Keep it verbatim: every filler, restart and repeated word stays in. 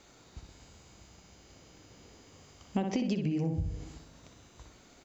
а ты дебил